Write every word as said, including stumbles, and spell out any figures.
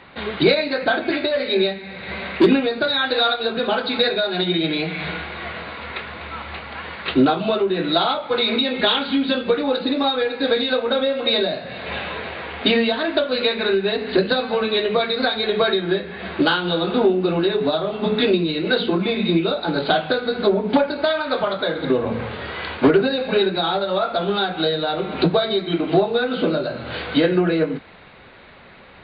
ஏன் இதை தடுத்துக்கிட்டே இருக்கீங்க? இன்னும் எத்தனை ஆண்டு காலம் இதை மறைச்சிட்டே இருக்காங்க நினைக்கிறீங்க நீங்க? நம்மளுடைய லா படி, இந்தியன் கான்ஸ்டிடியூஷன் படி ஒரு சினிமாவை எடுத்து வெளியில விடவே முடியல. இது யார்கிட்ட போய் கேட்கறது? சென்சார் போர்டு இங்க நிப்பாட்டிடுது, அங்கே நிப்பாட்டிடுது. நாங்க வந்து உங்களுடைய வரம்புக்கு நீங்க என்ன சொல்லி இருக்கீங்களோ அந்த சட்டத்துக்கு உட்பட்டு தான் அந்த படத்தை எடுத்துட்டு வரோம். விடுதலை புலிகளுக்கு ஆதரவா தமிழ்நாட்டில் எல்லாரும் துப்பாக்கியை தூக்கிட்டு போங்கன்னு சொல்லல. என்னுடைய